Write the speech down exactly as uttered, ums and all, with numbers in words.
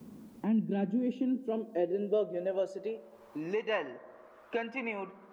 and graduation from Edinburgh University, Liddell continued